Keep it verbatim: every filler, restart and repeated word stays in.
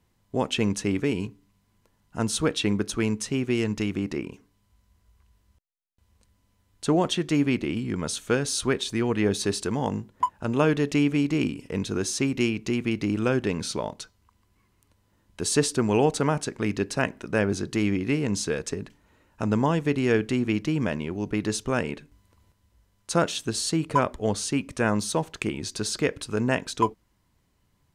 watching T V, and switching between T V and D V D. To watch a D V D, you must first switch the audio system on and load a D V D into the C D D V D loading slot. The system will automatically detect that there is a D V D inserted, and the My Video D V D menu will be displayed. Touch the Seek Up or Seek Down soft keys to skip to the next or